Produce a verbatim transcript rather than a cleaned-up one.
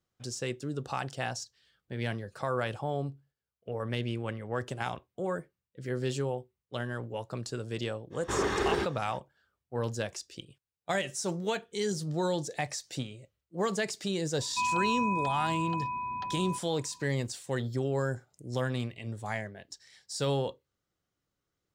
to say through the podcast, maybe on your car ride home, or maybe when you're working out, or if you're a visual learner, welcome to the video. Let's talk about Worlds X P. All right, so what is Worlds X P? Worlds X P is a streamlined, gameful experience for your learning environment. So